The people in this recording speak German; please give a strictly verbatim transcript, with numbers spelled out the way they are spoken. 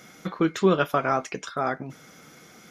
Kulturreferat getragen.